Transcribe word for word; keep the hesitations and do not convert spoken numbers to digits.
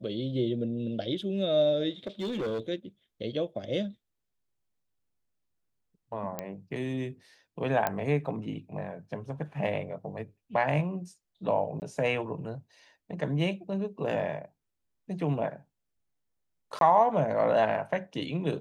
bị gì mình mình đẩy xuống ờ, cấp dưới được cái chạy cho khỏe. Rồi chứ với làm mấy cái công việc mà chăm sóc khách hàng rồi còn phải bán đồ nữa, sale rồi nữa, cái cảm giác nó rất là, nói chung là khó mà gọi là phát triển được